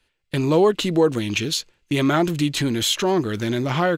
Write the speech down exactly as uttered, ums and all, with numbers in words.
In lower keyboard ranges, the amount of detune is stronger than in the higher